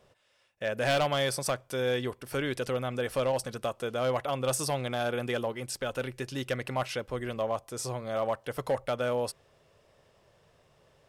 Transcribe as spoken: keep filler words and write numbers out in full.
Det här har man ju som sagt gjort förut. Jag tror jag nämnde det i förra avsnittet att det har ju varit andra säsonger när en del lag inte spelat riktigt lika mycket matcher på grund av att säsonger har varit förkortade och